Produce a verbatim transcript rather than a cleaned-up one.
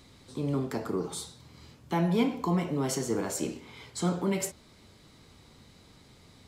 y nunca crudos. También come nueces de Brasil. Son un